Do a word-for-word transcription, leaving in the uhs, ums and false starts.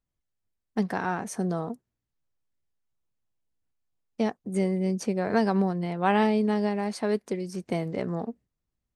なんか、その、いや、全然違う。なんかもうね、笑いながら喋ってる時点でもう、